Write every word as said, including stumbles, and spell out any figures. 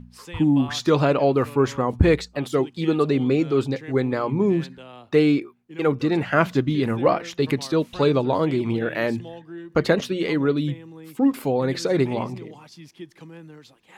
who still had all their first round picks. And so even though they made those win now moves, they, you know, didn't have to be in a rush. They could still play the long game here and potentially a really fruitful and exciting long game.